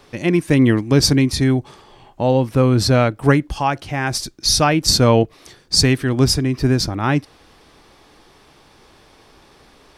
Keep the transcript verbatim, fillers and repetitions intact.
anything you're listening to, all of those uh, great podcast sites. So say if you're listening to this on iTunes,